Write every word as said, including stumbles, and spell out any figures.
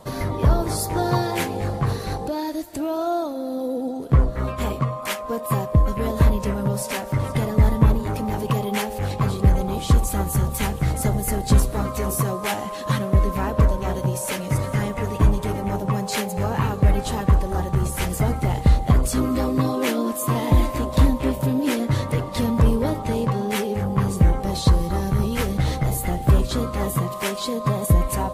You're the spine by the throat. Hey, what's up? A real honey doing real stuff. Get a lot of money, you can never get enough. And you know the new shit sounds so tough. So and so just walked in, so what? I don't really vibe with a lot of these singers. I ain't really into giving more than one chance, but I already tried with a lot of these things. Fuck that. That team don't know real, what's that? They can't be from here. They can't be what they believe in is the best shit of the year. That's that fake shit, that's that fake shit, that's that top.